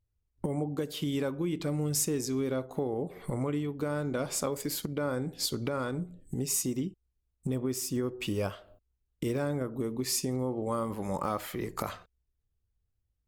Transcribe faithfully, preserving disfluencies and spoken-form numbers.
Omugga Kiyira guyita mu nsi eziwerako omuli Uganda, South Sudan, Sudan, Misiri ne Ethiopia era nga gwe gusinga obuwanvu mu Africa.